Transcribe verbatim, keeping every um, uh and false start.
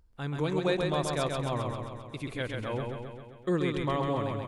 I'm going away to Moscow tomorrow, if you care to know. Early tomorrow morning.